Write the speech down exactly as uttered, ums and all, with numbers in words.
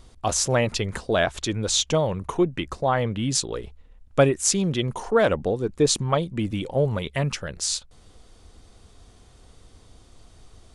A slanting cleft in the stone could be climbed easily, but it seemed incredible that this might be the only entrance.